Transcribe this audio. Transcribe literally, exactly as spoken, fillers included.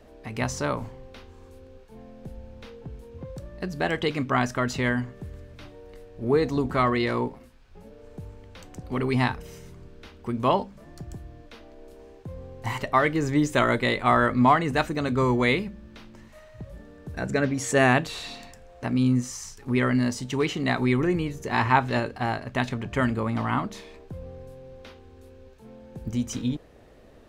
I guess so. It's better taking prize cards here. With Lucario. What do we have? Quick Ball. The Arceus V-Star. Okay, our Marnie is definitely gonna go away. That's gonna be sad. That means we are in a situation that we really need to have the uh, attach of the turn going around. D T E.